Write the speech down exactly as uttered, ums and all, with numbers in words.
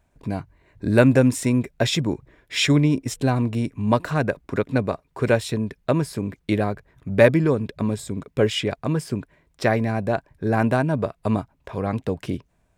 ꯅ ꯂꯝꯗꯝꯁꯤꯡ ꯑꯁꯤꯕꯨ ꯁꯨꯟꯅꯤ ꯏꯁꯂꯥꯝꯒꯤ ꯃꯈꯥꯗ ꯄꯨꯔꯛꯅꯕ ꯈꯨꯔꯥꯁꯟ ꯑꯃꯁꯨꯡ ꯏꯔꯥꯛ, ꯕꯦꯕꯤꯂꯣꯟ ꯑꯃꯁꯨꯡ ꯄꯔꯁꯤꯌꯥ ꯑꯃꯁꯨꯡ ꯆꯥꯏꯅꯥꯗ ꯂꯥꯟꯗꯥꯅꯕ ꯑꯃ ꯊꯧꯔꯥꯡ ꯇꯧꯈꯤ꯫